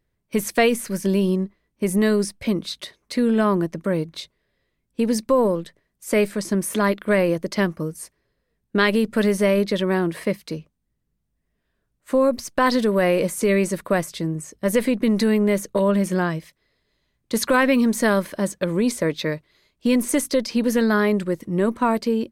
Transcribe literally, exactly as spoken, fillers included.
His face was lean, his nose pinched, too long at the bridge. He was bald, save for some slight grey at the temples. Maggie put his age at around fifty. Forbes batted away a series of questions, as if he'd been doing this all his life. Describing himself as a researcher, he insisted he was aligned with no party